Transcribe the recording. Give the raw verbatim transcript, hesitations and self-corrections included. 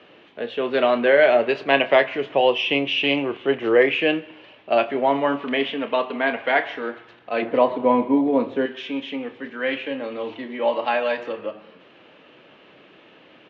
It shows it on there. Uh, this manufacturer is called Xing Xing Refrigeration. Uh, if you want more information about the manufacturer, uh, you could also go on Google and search Xing Xing Refrigeration, and they'll give you all the highlights of the